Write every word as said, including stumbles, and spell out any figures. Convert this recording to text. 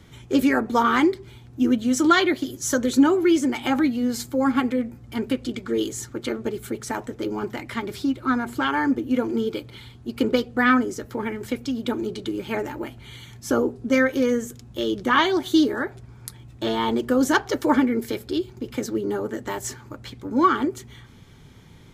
If you're a blonde, you would use a lighter heat. So there's no reason to ever use four hundred fifty degrees, which everybody freaks out that they want that kind of heat on a flat iron, but you don't need it. You can bake brownies at four hundred fifty. You don't need to do your hair that way. So there is a dial here, and it goes up to four hundred fifty because we know that that's what people want.